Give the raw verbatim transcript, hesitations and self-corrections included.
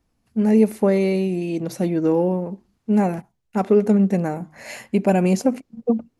Nadie fue y nos ayudó, nada, absolutamente nada. Y para mí eso fue